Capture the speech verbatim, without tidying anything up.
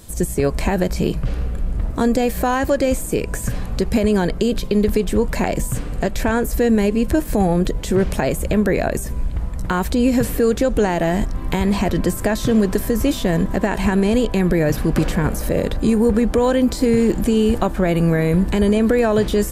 to seal cavity. On day five or day six, depending on each individual case, a transfer may be performed to replace embryos. After you have filled your bladder and had a discussion with the physician about how many embryos will be transferred, you will be brought into the operating room and an embryologist